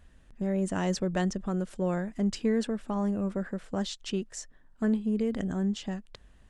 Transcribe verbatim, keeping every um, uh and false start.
Mary's eyes were bent upon the floor, and tears were falling over her flushed cheeks, unheeded and unchecked.